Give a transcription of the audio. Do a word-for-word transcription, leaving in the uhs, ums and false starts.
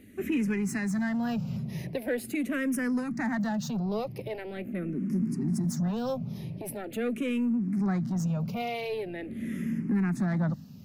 Is what he says, and I'm like, the first two times I looked, I had to actually look, and I'm like, no, it's, it's real. He's not joking. Like, is he okay? And then, and then after that, I got.